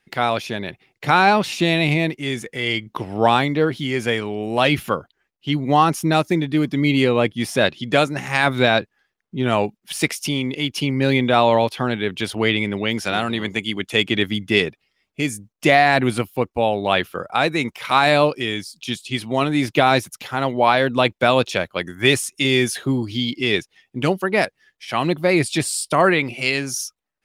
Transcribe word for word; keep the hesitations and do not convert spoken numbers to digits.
Kyle Shanahan. Kyle Shanahan is a grinder. He is a lifer. He wants nothing to do with the media, like you said. He doesn't have that, you know, sixteen, eighteen million dollars alternative just waiting in the wings, and I don't even think he would take it if he did. His dad was a football lifer. I think Kyle is just, he's one of these guys that's kind of wired like Belichick. Like, this is who he is. And don't forget, Sean McVay is just starting his